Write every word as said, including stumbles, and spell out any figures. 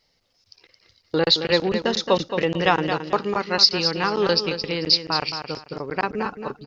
Les preguntes comprendran de forma racional les diferents parts del programa objecte.